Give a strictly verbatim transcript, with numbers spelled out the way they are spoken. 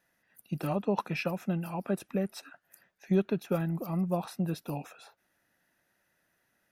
Die dadurch geschaffenen Arbeitsplätze führte zu einem Anwachsen des Dorfes.